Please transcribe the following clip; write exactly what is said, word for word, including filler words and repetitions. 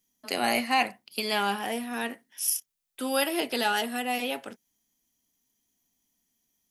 te va a dejar, quien la vas a dejar, tú eres el que la va a dejar a ella por